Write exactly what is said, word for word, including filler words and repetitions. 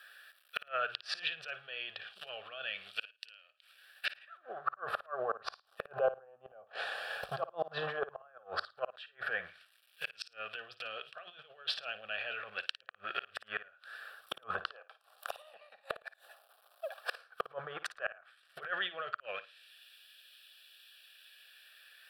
uh, decisions I've made while running that uh, were far worse. And I ran, you know, double-digit miles while chafing. As, uh, there was the probably the worst time when I had it on the tip of the, the uh, you know, the tip of my meat staff, whatever you want to call it.